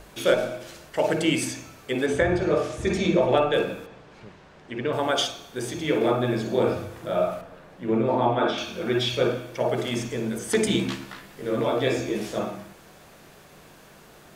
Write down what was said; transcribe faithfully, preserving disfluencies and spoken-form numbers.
properties in the centre of the City of London. If you know how much the City of London is worth, uh, you will know how much the Richford properties in the city, you know, not just in some